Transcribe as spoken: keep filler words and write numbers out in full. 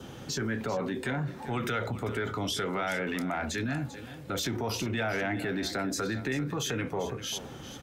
C'è metodica, oltre a poter conservare l'immagine, la si può studiare anche a distanza di tempo, se ne può